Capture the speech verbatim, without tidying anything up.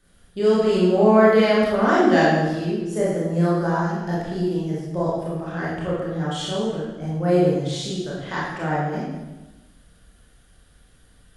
"You'll be more damn primed out of you," said the Nilghai, upheaving his bulk from behind Torpenhow's shoulder and waving a sheaf of half-dry mail.